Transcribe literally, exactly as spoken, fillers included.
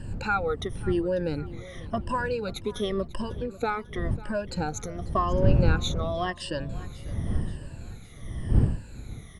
power to free women, a party which became a potent factor of protest in the following national election.